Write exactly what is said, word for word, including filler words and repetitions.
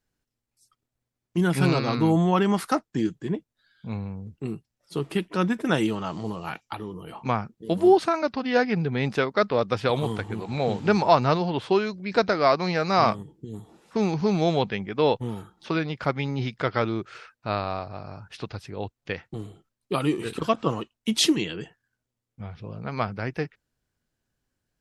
皆さん方はどう思われますかって言ってね。うん。うん。そう、結果出てないようなものがあるのよ。まあ、お坊さんが取り上げんでもええんちゃうかと私は思ったけども、うんうんうん、でも、あ、なるほど、そういう見方があるんやな、うんうん、ふん、ふんも思うてんけど、うん、それに過敏に引っかかる、あ人たちがおって。うん。いや、あれ、引っかかったのはいち名やで。まあ、そうだな。まあ、大体、